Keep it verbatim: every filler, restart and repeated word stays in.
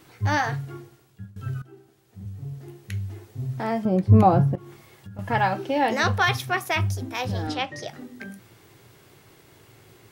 Ah. Ah, gente, mostra. O karaokê, olha. Não pode passar aqui, tá, gente? É aqui, ó.